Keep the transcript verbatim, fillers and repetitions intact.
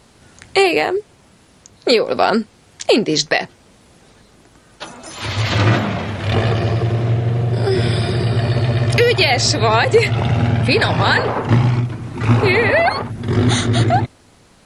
Igen. Jól van. Indítsd be. Ügyes vagy. Finoman.